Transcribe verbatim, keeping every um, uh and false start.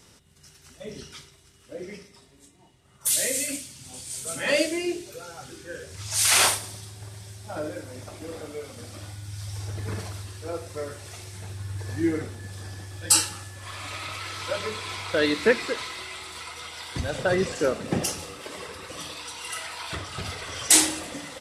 Maybe. Maybe. Maybe. Maybe. Ah, there, maybe. Just a little bit. That's perfect. Beautiful. Thank you. That's it. That's how you fix it. And that's how you scrub it.